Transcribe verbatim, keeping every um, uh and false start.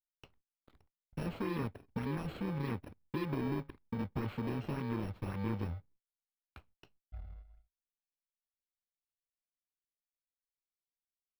After that, the massive rep overlooked the presidential villa for Abuja.